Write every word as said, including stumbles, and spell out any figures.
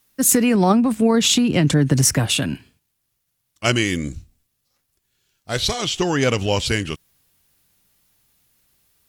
the city long before she entered the discussion. I mean, I saw a story out of Los Angeles.